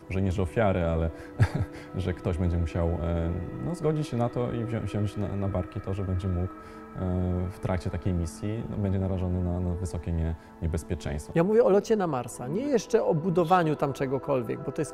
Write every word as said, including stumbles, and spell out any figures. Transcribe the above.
Może nie, że ofiary, ale że ktoś będzie musiał no, zgodzić się na to i wziąć, wziąć na, na barki to, że będzie mógł w trakcie takiej misji no, będzie narażony na, na wysokie nie, niebezpieczeństwo. Ja mówię o locie na Marsa, nie jeszcze o budowaniu tam czegokolwiek, bo to jest